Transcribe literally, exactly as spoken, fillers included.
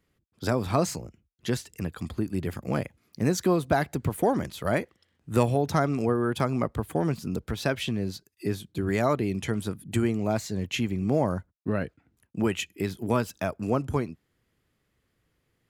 because I was hustling just in a completely different way. And this goes back to performance, right? The whole time where we were talking about performance and the perception is is the reality in terms of doing less and achieving more. Right. Which is was at one point